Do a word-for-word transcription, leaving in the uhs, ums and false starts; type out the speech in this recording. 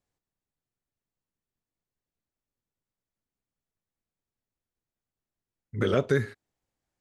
Me late.